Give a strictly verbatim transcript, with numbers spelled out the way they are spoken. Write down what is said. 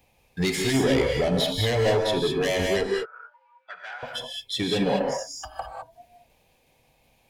The freeway runs parallel to the Grand River, about to the north.